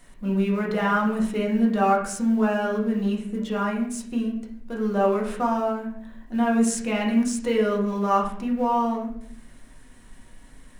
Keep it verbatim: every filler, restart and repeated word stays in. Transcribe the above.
when we were down within the darksome well beneath the giant's feet, but lower far, and I was scanning still the lofty wall.